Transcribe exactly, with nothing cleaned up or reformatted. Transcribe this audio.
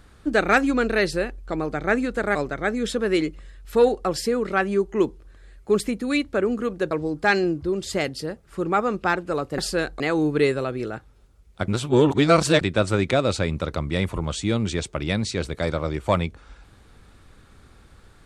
De Ràdio Manresa, com el de Ràdio Tarragona o el de Ràdio Sabadell, fou el seu radioclub, constituït per un grup de al voltant d'uns setze, formaven part de la terça neu obrer de la vila. En desenvolupament de les activitats dedicades a intercanviar informacions i experiències de caire radiofònic,